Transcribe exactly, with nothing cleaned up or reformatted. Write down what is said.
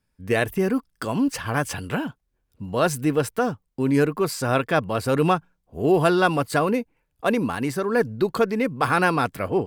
विद्यार्थीहरू कम छाडा छन् र? बस दिवस त उनीहरूको सहरका बसहरूमा होहल्ला मच्चाउने अनि मानिसहरूलाई दुःख दिने बहाना मात्र हो।